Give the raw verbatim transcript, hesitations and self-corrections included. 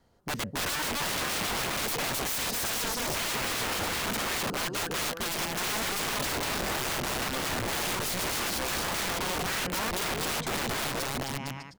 with a